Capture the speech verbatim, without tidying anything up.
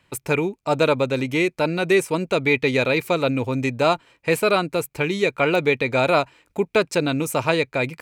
ಗ್ರಾಮಸ್ಥರು ಅದರ ಬದಲಿಗೆ ತನ್ನದೇ ಸ್ವಂತ ಬೇಟೆಯ ರೈಫಲ್ ಅನ್ನು ಹೊಂದಿದ್ದ ಹೆಸರಾಂತ ಸ್ಥಳೀಯ ಕಳ್ಳಬೇಟೆಗಾರ ಕುಟ್ಟಚ್ಚನನ್ನು ಸಹಾಯಕ್ಕಾಗಿ ಕರೆಸಿಕೊಂಡರು.